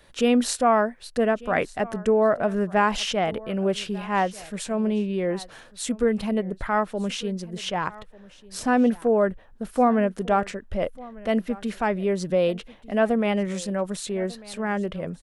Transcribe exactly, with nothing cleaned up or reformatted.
James Starr stood upright at the door of the vast shed in which he had, for so many years, superintended the powerful machines of the shaft. Simon Ford, the foreman of the Dochart pit, then fifty-five years of age, and other managers and overseers surrounded him.